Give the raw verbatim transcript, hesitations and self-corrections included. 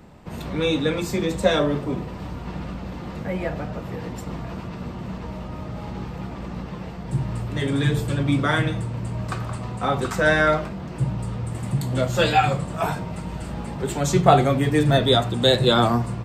Let me, let me see this tab real quick. Ahí ya para Felix. Nigga lips finna be burning off the towel. I'm gonna show y'all which one she probably gonna get this maybe off the bat, y'all.